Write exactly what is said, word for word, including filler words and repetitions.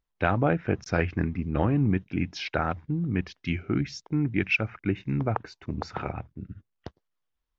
Dabei verzeichnen die neuen Mitgliedstaaten mit die höchsten wirtschaftlichen Wachstumsraten.